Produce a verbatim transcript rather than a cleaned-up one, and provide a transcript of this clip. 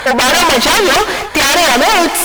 તો બાળો મચાવ્યો ત્યારે અમે